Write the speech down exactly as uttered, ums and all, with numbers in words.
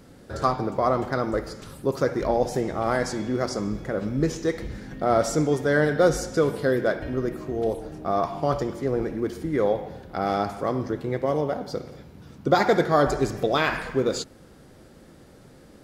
The top and the bottom kind of like looks like the all-seeing eye, so you do have some kind of mystic uh, symbols there, and it does still carry that really cool, uh, haunting feeling that you would feel uh, from drinking a bottle of absinthe. The back of the cards is black with a